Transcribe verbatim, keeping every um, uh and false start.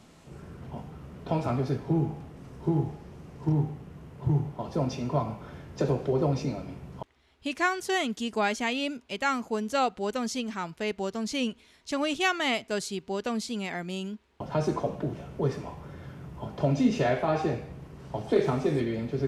哦，通常就是呼呼呼呼，哦，这种情况叫做波动性耳鸣。耳孔出现奇怪的声音，会当分作波动性和非波动性。上危险的都是波动性的耳鸣。它是恐怖的，为什么？哦，统计起来发现，哦，最常见的原因就是